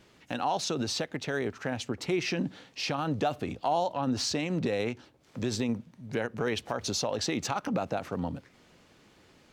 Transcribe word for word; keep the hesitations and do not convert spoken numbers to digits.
and also the Secretary of Transportation, Sean Duffy, all on the same day visiting various parts of Salt Lake City. Talk about that for a moment.